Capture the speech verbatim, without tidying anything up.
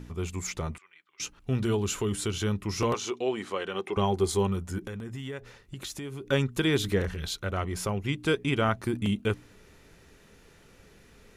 dos Estados Unidos. Um deles foi o sargento Jorge Oliveira, natural da zona de Anadia e que esteve em três guerras: Arábia Saudita, Iraque e a